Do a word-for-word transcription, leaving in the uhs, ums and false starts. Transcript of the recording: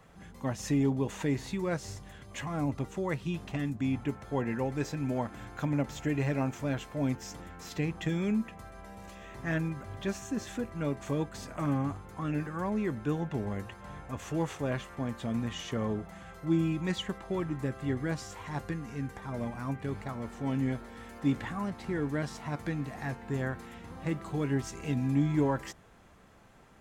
Garcia will face U S trial before he can be deported. All this and more coming up straight ahead on Flashpoints. Stay tuned. And just this footnote, folks, uh, on an earlier billboard of four Flashpoints on this show, we misreported that the arrests happened in Palo Alto, California. The Palantir arrests happened at their headquarters in New York.